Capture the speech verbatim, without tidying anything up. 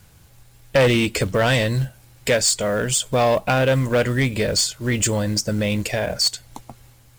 Eddie Cibrian guest stars, while Adam Rodriguez rejoins the main cast.